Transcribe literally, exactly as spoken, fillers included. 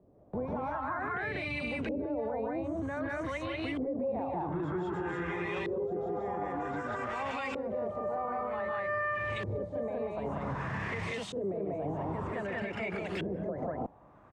We are Hardy. We will rain, no sleep. Oh my goodness, it's amazing. It's just amazing. It's going to take a